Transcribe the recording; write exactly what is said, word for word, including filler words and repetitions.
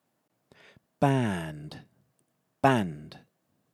band, band.